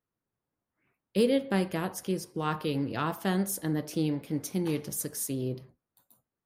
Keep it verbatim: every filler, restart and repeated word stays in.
Aided by Gatski's blocking, the offense and the team continued to succeed.